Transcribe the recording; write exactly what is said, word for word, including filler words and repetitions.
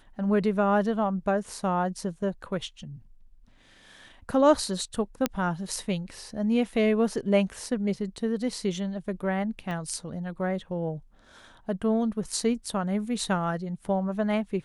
and were divided on both sides of the question. Colossus took the part of Sphinx, and the affair was at length submitted to the decision of a grand council in a great hall, adorned with seats on every side in form of an amphitheatre.